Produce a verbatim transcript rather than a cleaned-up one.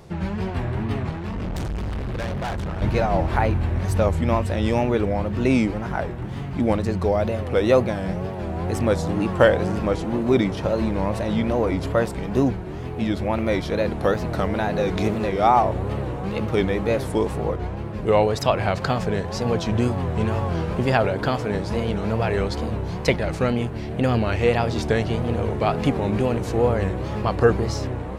It ain't about trying to get all hype and stuff, you know what I'm saying? You don't really want to believe in the hype. You want to just go out there and play your game. As much as we practice, as much as we with each other, you know what I'm saying? You know what each person can do. You just want to make sure that the person coming out there giving their all and putting their best foot forward. We're always taught to have confidence in what you do, you know. If you have that confidence, then, you know, nobody else can take that from you. You know, in my head, I was just thinking, you know, about the people I'm doing it for and my purpose.